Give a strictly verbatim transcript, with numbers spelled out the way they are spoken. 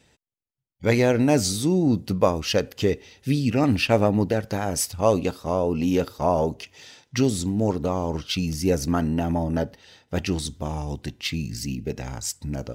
وگرنه زود باشد که ویران شوم و در دستهای خالی خاک جز مردار چیزی از من نماند و جز باد چیزی به دست ندارم.